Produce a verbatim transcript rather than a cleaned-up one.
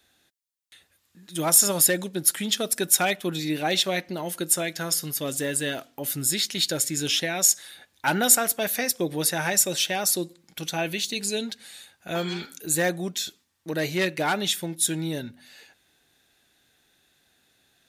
Du hast es auch sehr gut mit Screenshots gezeigt, wo du die Reichweiten aufgezeigt hast, und zwar sehr, sehr offensichtlich, dass diese Shares, anders als bei Facebook, wo es ja heißt, dass Shares so total wichtig sind, ähm, sehr gut oder hier gar nicht funktionieren.